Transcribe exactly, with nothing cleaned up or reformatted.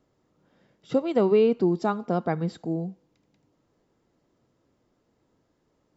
show me the way to Zhangde Primary School